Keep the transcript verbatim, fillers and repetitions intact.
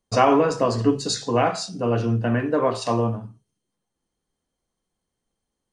Les aules dels grups escolars de l'Ajuntament de Barcelona.